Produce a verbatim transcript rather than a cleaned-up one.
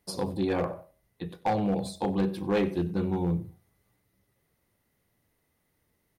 of the Earth, it almost obliterated the Moon.